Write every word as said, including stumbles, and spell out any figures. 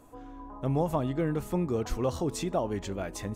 那模仿一个人的风格，除了后期到位之外，前